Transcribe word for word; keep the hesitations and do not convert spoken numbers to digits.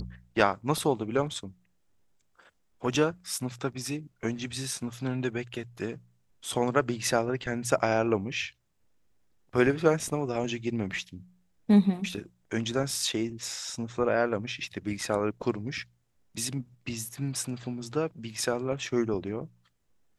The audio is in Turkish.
Ya nasıl oldu biliyor musun? Hoca sınıfta bizi önce bizi sınıfın önünde bekletti. Sonra bilgisayarları kendisi ayarlamış. Böyle bir ben sınava daha önce girmemiştim. Hı hı. İşte önceden şey sınıfları ayarlamış, işte bilgisayarları kurmuş. Bizim bizim sınıfımızda bilgisayarlar şöyle oluyor.